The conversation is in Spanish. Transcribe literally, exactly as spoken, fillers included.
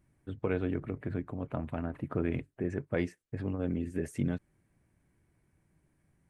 Entonces, por eso yo creo que soy como tan fanático de, de ese país. Es uno de mis destinos.